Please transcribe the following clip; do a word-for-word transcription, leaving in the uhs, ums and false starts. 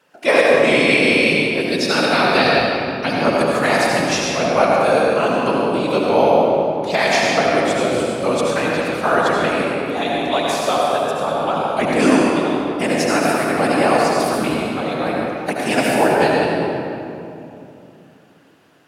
Get me! It's not about that. I love the craftsmanship. I love the unbelievable passion by which those, those kinds of cars are made. Yeah, you like stuff that's done well. I do. And it's not for anybody else. It's for me. I, I, I can't afford that.